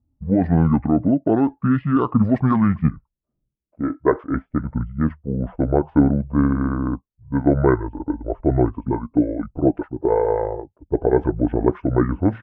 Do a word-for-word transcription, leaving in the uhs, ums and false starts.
βός με τον ίδιο τρόπο, παρότι έχει ακριβώς μια λογική. Και εντάξει, έχει και λειτουργίες που στο Mac θεωρούνται δεδομένες, δηλαδή, αυτονόητες. Δηλαδή, το, οι πρώτες με τα, τα παράθυρα που μπορείς να αλλάξεις το μέγεθος,